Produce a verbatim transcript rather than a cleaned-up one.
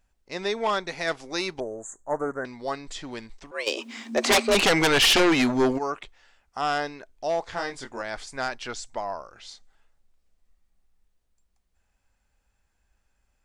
and they wanted to have labels other than one, two, and three. The technique I'm going to show you will work on all kinds of graphs, not just bars.